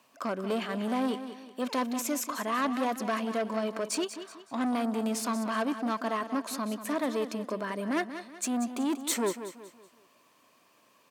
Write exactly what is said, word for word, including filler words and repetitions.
घरले हामीलाई एउटा विशेष खराब ब्याज बाहिर गएपछि अनलाइन दिने सम्भावित नकारात्मक समीक्षा र रेटिङको बारेमा चिन्तित छु।